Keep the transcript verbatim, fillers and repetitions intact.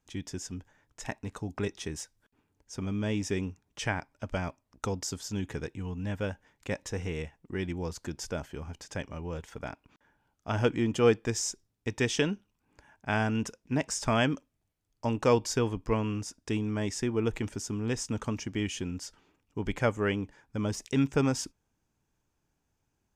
due to some technical glitches. Some amazing chat about Gods of Snooker that you will never get to hear. Really was good stuff. You'll have to take my word for that. I hope you enjoyed this edition. And next time on Gold, Silver, Bronze, Dean Macy, we're looking for some listener contributions. We'll be covering the most infamous